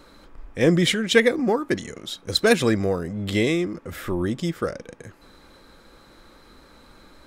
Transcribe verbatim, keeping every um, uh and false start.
And be sure to check out more videos, especially more Game Freaky Friday.